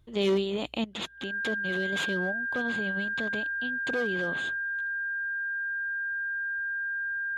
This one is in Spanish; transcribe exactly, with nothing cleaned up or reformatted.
divide en distintos niveles según conocimientos de instruidos.